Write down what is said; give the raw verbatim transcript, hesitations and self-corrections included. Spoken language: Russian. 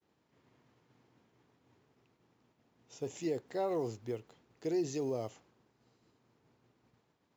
sofia karlberg crazy love